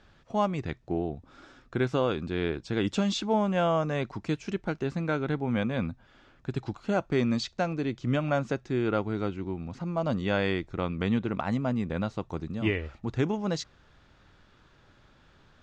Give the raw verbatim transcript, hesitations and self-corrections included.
포함이 됐고 그래서 이제 제가 이천십오 년에 국회 출입할 때 생각을 해보면은 그때 국회 앞에 있는 식당들이 김영란 세트라고 해가지고 뭐 삼만 원 이하의 그런 메뉴들을 많이 많이 내놨었거든요. 예. 뭐 대부분의 식